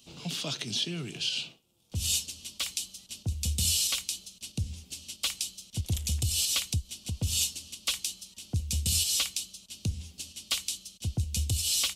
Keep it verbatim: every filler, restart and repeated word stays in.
I'm fucking serious.